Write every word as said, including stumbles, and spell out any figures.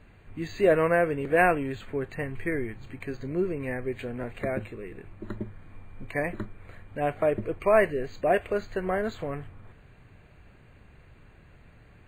You see, I don't have any values for ten periods because the moving average are not calculated. Okay? Now if I apply this, I plus ten minus one,